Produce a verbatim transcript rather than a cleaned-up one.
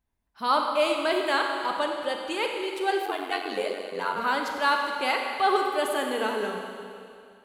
हम एहि महिना अपन प्रत्येक म्यूचुअल फंडक लेल लाभांश प्राप्त कय बहुत प्रसन्न रहलहुँ।